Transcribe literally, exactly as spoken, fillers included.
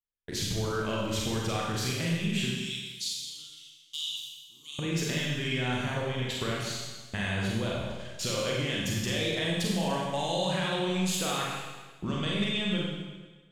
A supporter of the Sportsocracy, and you should be and the uh, Halloween Express as well. So again, today and tomorrow, all Halloween stock remaining in the